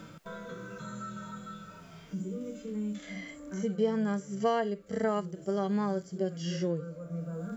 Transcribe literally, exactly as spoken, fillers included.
тебя назвали правда поломала тебя джой